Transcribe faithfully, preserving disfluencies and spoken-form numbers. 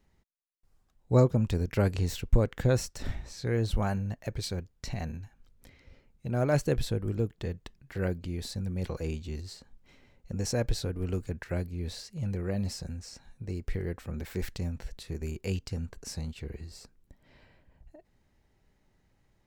Welcome to the Drug History Podcast, Series one, Episode ten. In our last episode, we looked at drug use in the Middle Ages. In this episode, we look at drug use in the Renaissance, the period from the fifteenth to the eighteenth centuries.